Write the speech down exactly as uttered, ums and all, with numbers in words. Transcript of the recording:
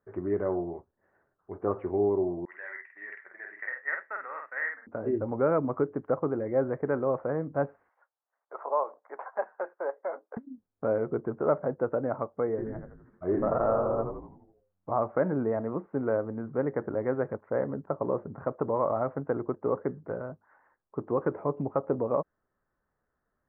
كبيره و... وثلاث شهور ولعب كتير، فالدنيا دي كانت يا اسطى اللي هو فاهم. انت مجرد ما كنت بتاخد الاجازه كده اللي هو فاهم بس افراج كده فكنت بتبقى في حته ثانيه حرفيا يعني. فحرفيا اللي يعني بص اللي بالنسبه لي كانت الاجازه كانت فاهم انت خلاص انت خدت براءه، عارف انت اللي كنت واخد كنت واخد حكم وخدت البراءه.